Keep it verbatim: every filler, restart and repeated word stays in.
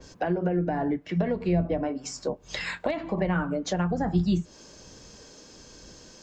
bello bello bello, il più bello che io abbia mai visto. Poi a Copenaghen c'è una cosa fighissima